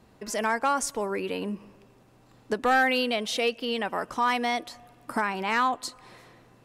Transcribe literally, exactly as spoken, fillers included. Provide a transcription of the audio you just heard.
In our gospel reading, the burning and shaking of our climate, crying out,